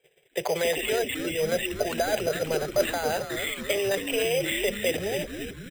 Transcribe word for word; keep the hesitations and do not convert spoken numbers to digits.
de Comercio expidió una circular la semana pasada en la que se permite